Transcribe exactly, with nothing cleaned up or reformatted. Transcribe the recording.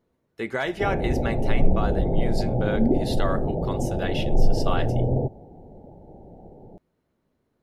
The graveyard is maintained by the Muizenberg Historical Conservation Society.